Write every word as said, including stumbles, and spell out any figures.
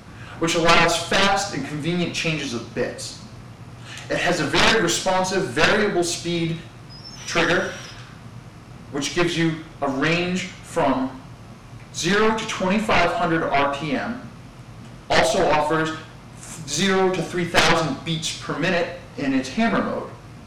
which allows fast and convenient changes of bits. It has a very responsive variable speed trigger, which gives you a range from zero to twenty-five hundred R P M, also offers zero to three thousand beats per minute in its hammer mode.